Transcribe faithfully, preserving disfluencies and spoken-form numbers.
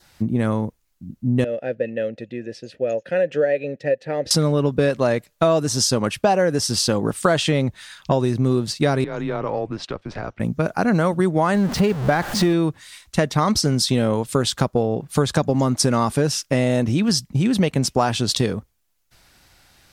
you know, no, I've been known to do this as well, kind of dragging Ted Thompson a little bit, like, oh, this is so much better. This is so refreshing. All these moves, yada, yada, yada, all this stuff is happening. But I don't know, rewind the tape back to Ted Thompson's, you know, first couple, first couple months in office. And he was, he was making splashes too.